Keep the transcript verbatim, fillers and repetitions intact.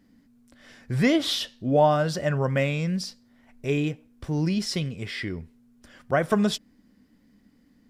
This was and remains a policing issue. Right from the